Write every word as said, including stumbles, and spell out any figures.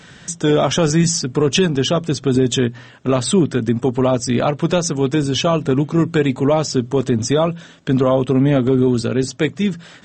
Așa zis, procent de șaptesprezece la sută din populație ar putea să voteze și alte lucruri periculoase potențial pentru autonomia găgăuză. Respectiv,